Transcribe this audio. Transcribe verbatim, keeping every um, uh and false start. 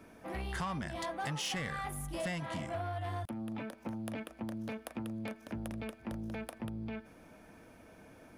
comment, and share. Thank you.